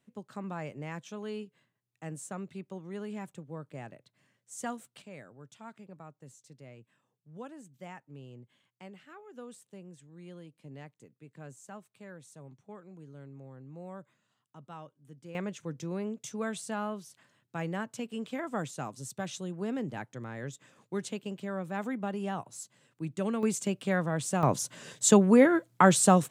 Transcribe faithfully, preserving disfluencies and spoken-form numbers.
People come by it naturally, and some people really have to work at it. Self-care, we're talking about this today. What does that mean, and how are those things really connected? Because self-care is so important. We learn more and more about the damage we're doing to ourselves by not taking care of ourselves, especially women, Doctor Myers. We're taking care of everybody else. We don't always take care of ourselves. So where are self